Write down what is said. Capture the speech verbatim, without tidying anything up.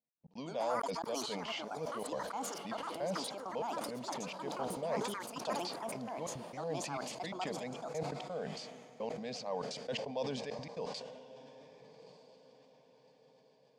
Blue Nile has nursing Shillador. The fast local items can ship overnight. Enjoy guaranteed free shipping and returns. Don't miss our special Mother's Day deals.